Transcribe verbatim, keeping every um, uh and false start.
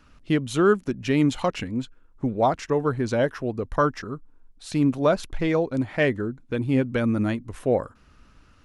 He observed that James Hutchings, who watched over his actual departure, seemed less pale and haggard than he had been the night before.